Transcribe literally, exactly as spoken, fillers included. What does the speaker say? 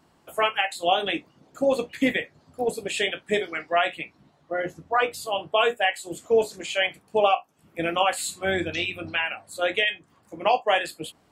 The front axle only cause a pivot, cause the machine to pivot when braking, whereas the brakes on both axles cause the machine to pull up in a nice, smooth and even manner. So again, from an operator's perspective,